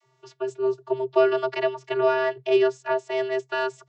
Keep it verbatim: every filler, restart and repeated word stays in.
pues, pues los, como pueblo no queremos que lo hagan. Ellos hacen estas